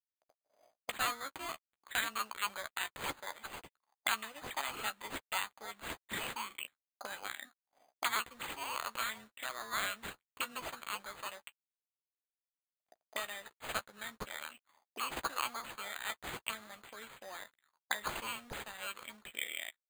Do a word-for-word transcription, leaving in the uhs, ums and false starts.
If I look at finding anger at first, I notice that I have this backwards C going on. And I can see again parallel lines give me some angles that are, that are supplementary. These two angles here, X and one forty-four, are same side and period.